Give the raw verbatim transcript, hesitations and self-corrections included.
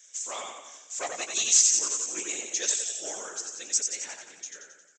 from, from the east who were fleeing just horrors, the things that they had to endure.